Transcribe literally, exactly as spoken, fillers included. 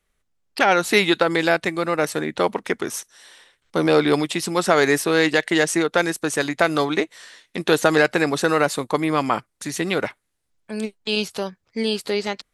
Claro, sí, yo también la tengo en oración y todo porque pues, pues me dolió muchísimo saber eso de ella, que ella ha sido tan especial y tan noble. Entonces también la tenemos en oración con mi mamá. Sí, señora. Listo, listo, Isa.